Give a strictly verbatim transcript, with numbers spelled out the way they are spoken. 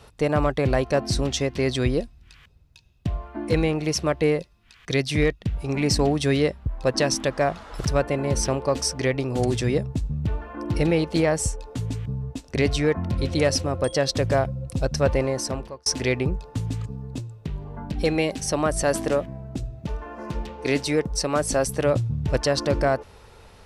તેના માટે લાયકાત શું છે તે જોઈએ। એમએ ઇંગ્લિશ માટે ગ્રેજ્યુએટ ઇંગ્લિશ હોવું જોઈએ, પચાસ ટકા અથવા તેને સમકક્ષ ગ્રેડિંગ હોવું જોઈએ। એમએ ઇતિહાસ ગ્રેજ્યુએટ ઇતિહાસમાં પચાસ ટકા અથવા તેને સમકક્ષ ગ્રેડિંગ। એમએ સમાજશાસ્ત્ર ગ્રેજ્યુએટ સમાજશાસ્ત્ર પચાસ ટકા